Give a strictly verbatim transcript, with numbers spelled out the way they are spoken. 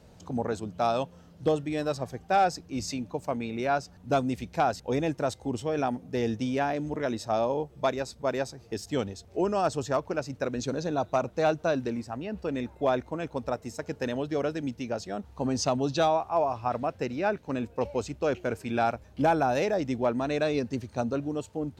Como resultado, dos viviendas afectadas y cinco familias damnificadas. Hoy en el transcurso de la, del día hemos realizado varias, varias gestiones. Uno asociado con las intervenciones en la parte alta del deslizamiento, en el cual con el contratista que tenemos de obras de mitigación comenzamos ya a bajar material con el propósito de perfilar la ladera y de igual manera identificando algunos puntos